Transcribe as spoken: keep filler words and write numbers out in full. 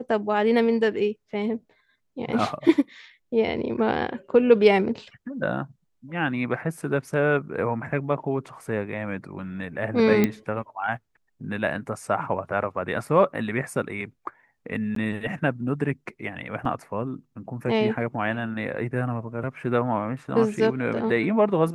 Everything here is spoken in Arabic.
طب وعلينا من ده بإيه؟ فاهم يعني. اه. يعني ما كله بيعمل. ده يعني بحس ده بسبب هو محتاج بقى قوة شخصية جامد، وإن الأهل بقى امم. يشتغلوا معاه إن لا أنت الصح وهتعرف بعدين. أصل هو اللي بيحصل إيه، إن إحنا بندرك يعني وإحنا أطفال بنكون فاكرين اي حاجات معينة، إن إيه ده أنا ما بجربش ده وما بعملش ده ما أعرفش إيه، بالظبط. بنبقى اه. متضايقين برضه غصب